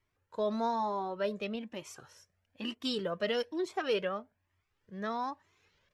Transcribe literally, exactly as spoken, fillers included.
como veinte mil pesos el kilo, pero un llavero no